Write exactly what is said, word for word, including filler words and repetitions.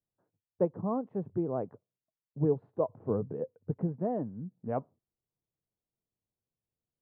they can't just be like, we'll stop for a bit, because then yep.